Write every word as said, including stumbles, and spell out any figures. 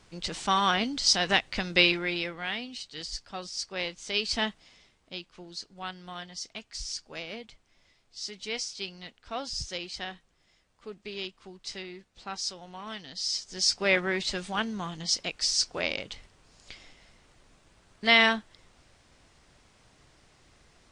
to find, so that can be rearranged as cos squared theta equals one minus x squared, suggesting that cos theta could be equal to plus or minus the square root of one minus x squared. Now,